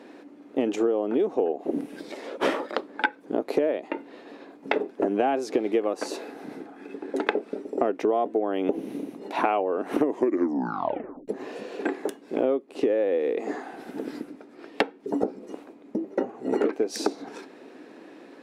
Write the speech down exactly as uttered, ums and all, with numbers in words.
and drill a new hole. Okay, and that is going to give us our draw boring power. Okay, let me get this